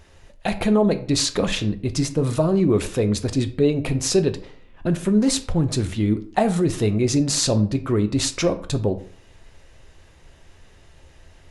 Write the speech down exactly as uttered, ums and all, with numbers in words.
Economic discussion, it is the value of things that is being considered, and from this point of view, everything is in some degree destructible.